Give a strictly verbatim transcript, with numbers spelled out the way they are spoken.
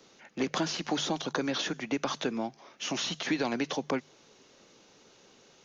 Les principaux centres commerciaux du département sont situés dans la métropole.